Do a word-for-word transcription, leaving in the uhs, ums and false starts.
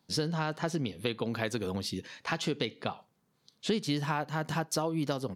身他他是免费公开这个东西，他却被告，所以其实他他他遭遇到这种